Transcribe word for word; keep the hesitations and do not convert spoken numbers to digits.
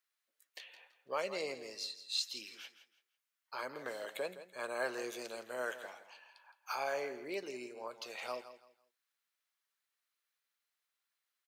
My name is Steve. I'm American and I live in America. I really want to help